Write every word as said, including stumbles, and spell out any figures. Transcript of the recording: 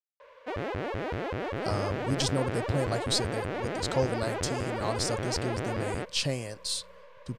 Um, we just know that they're playing, like you said, that with this COVID nineteen and all this stuff, this gives them a chance to